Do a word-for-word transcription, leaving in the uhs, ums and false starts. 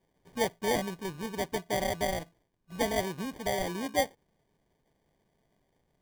que é termo, inclusive, da temporada dezenove vinte da La Liga.